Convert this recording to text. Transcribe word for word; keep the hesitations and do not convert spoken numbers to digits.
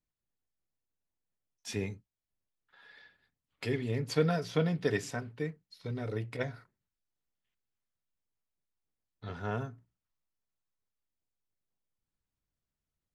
Sí, qué bien, suena, suena interesante, suena rica. Ajá,